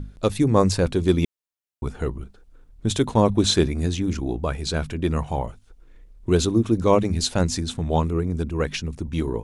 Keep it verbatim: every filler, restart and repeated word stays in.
A few months after Villiers with Herbert, Mister Clark was sitting as usual by his after-dinner hearth, resolutely guarding his fancies from wandering in the direction of the bureau.